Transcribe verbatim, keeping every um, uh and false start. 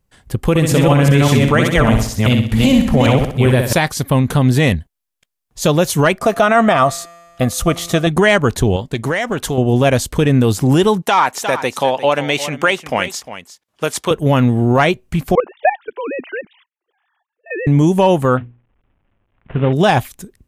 to put in some automation breakpoints and pinpoint where that saxophone comes in. So let's right-click on our mouse and switch to the grabber tool. The grabber tool will let us put in those little dots that they call automation breakpoints. Let's put one right before the saxophone entrance and move over to the left